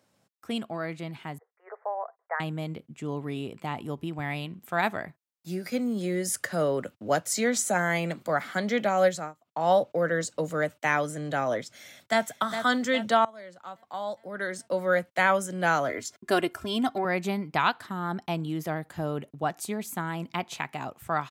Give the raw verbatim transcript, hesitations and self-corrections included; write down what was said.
Clean Origin has beautiful diamond jewelry that you'll be wearing forever. You can use code What's Your Sign for one hundred dollars off all orders over one thousand dollars. That's one hundred dollars off all orders over one thousand dollars. Go to clean origin dot com and use our code What's Your Sign at checkout for one